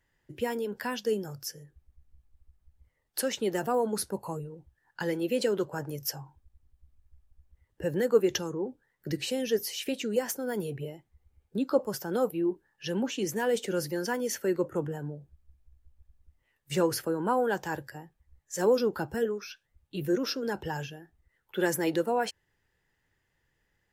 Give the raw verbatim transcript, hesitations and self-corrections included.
pianiem każdej nocy. Coś nie dawało mu spokoju, ale nie wiedział dokładnie co. Pewnego wieczoru, gdy księżyc świecił jasno na niebie, Niko postanowił, że musi znaleźć rozwiązanie swojego problemu. Wziął swoją małą latarkę, założył kapelusz i wyruszył na plażę, która znajdowała się